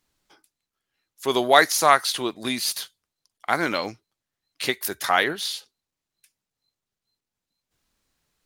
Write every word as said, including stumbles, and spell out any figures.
for the White Sox to at least, I don't know, kick the tires?